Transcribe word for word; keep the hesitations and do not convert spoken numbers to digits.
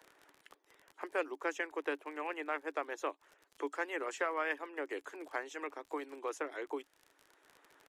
한편 루카셴코 대통령은 이날 회담에서 북한이 러시아와의 협력에 큰 관심을 갖고 있는 것을 알고 있,